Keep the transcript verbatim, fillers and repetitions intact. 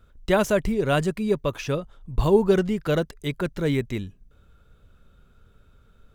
त्यासाठी राजकीय पक्ष भाऊगर्दी करत एकत्र येतील.